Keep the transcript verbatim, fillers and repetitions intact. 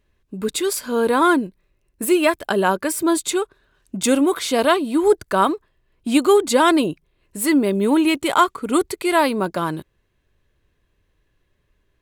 بہٕ چھس حیران ز یتھ علاقس منٛز چھ جرمک شرح یوت کم۔ یہ گوٚو جانٕے ز مےٚ میول ییٚتہ اکھ رُت کرایہ مکانہٕ۔